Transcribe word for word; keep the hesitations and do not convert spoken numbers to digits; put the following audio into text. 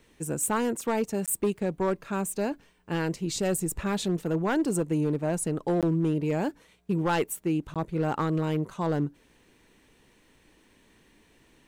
He's a science writer, speaker, broadcaster, and he shares his passion for the wonders of the universe in all media. He writes the popular online column